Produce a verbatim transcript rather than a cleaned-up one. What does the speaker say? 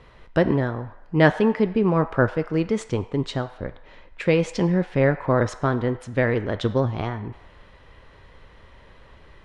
But no, nothing could be more perfectly distinct than Chelford, traced in her fair correspondent's very legible hand.